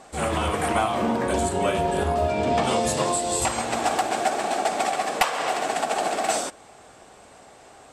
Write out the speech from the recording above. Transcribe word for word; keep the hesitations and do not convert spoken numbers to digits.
Caroline would come out and just lay it down. No excuses.